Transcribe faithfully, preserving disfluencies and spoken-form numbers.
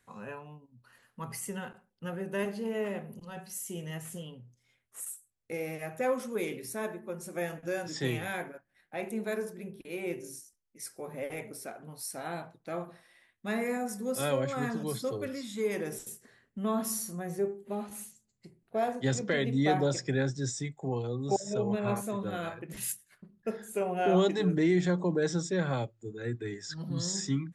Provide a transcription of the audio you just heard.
É um- uma piscina, na verdade, é, não é piscina, é assim, é até o joelho, sabe? Quando você vai andando e tem Sei. água, aí tem vários brinquedos, escorrega o sa- no sapo e tal. Mas as duas Ah, eu foram acho muito ah, super gostoso. ligeiras. Nossa, mas eu nossa, quase E as tive um perninhas das piripaque. crianças de cinco anos são Como elas são rápidas, né? rápidas. São Um ano e rápidas. meio já começa a ser rápido, né? E daí, com Uhum. cinco